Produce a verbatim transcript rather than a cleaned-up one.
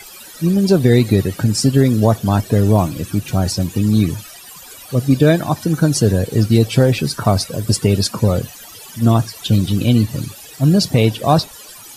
Humans are very good at considering what might go wrong if we try something new. What we don't often consider is the atrocious cost of the status quo, not changing anything. On this page, ask